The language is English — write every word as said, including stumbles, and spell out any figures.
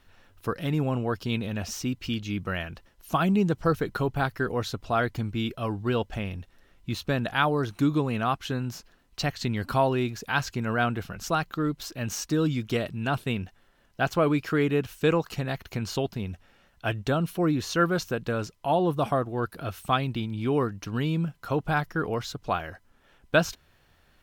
For anyone working in a C P G brand, finding the perfect co-packer or supplier can be a real pain. You spend hours Googling options, texting your colleagues, asking around different Slack groups, and still you get nothing. That's why we created Fiddle Connect Consulting, a done-for-you service that does all of the hard work of finding your dream co-packer or supplier. Best